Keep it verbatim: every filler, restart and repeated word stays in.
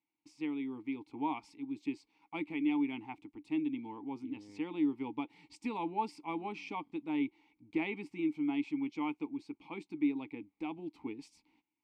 necessarily a reveal to us. It was just, okay, now we don't have to pretend anymore. It wasn't yeah. necessarily a reveal, but still I was I was shocked that they gave us the information, which I thought was supposed to be like a double twist,